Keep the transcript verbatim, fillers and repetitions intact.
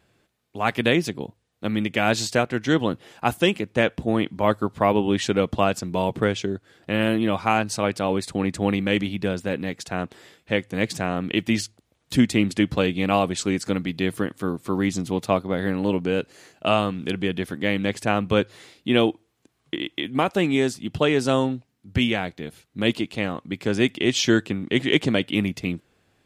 lackadaisical. I mean, the guy's just out there dribbling. I think at that point, Barker probably should have applied some ball pressure. And, you know, hindsight's always twenty twenty. Maybe he does that next time. Heck, the next time, if these two teams do play again, obviously it's going to be different for, for reasons we'll talk about here in a little bit. Um, it'll be a different game next time. But, you know, it, it, my thing is you play a zone, be active, make it count, because it it sure can it, it can make any team